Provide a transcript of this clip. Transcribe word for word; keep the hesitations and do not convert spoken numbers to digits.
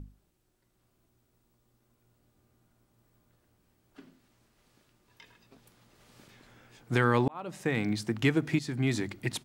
There are a lot of things that give a piece of music its